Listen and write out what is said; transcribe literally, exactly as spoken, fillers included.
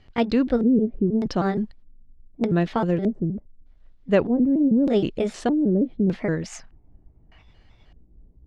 I do believe," he went on, and my father listened, "that Wandering Willie is some relation of hers."